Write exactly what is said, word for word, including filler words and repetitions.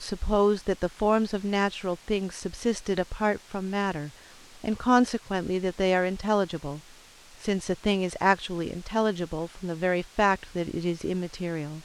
supposed that the forms of natural things subsisted apart from matter, and consequently that they are intelligible, since a thing is actually intelligible from the very fact that it is immaterial.